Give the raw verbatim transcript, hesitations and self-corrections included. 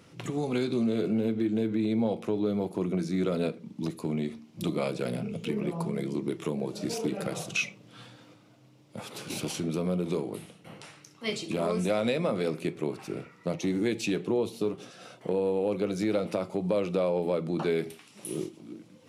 U prvom redu ne, ne, bi, ne bi imao problema oko organiziranja likovnih događanja, na primjer likovne izložbe, promocije, slika i slično. To je sasvim za mene dovoljno. Ja, ja nemam velike prostore. Znači, veći je prostor o, organiziran tako baš da ovaj bude